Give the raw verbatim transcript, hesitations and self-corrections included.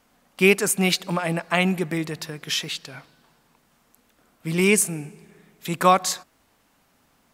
geht es nicht um eine eingebildete Geschichte. Wir lesen, wie Gott